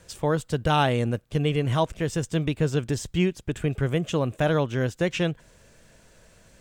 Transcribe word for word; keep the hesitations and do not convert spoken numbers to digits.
forced to die in the Canadian healthcare system because of disputes between provincial and federal jurisdiction.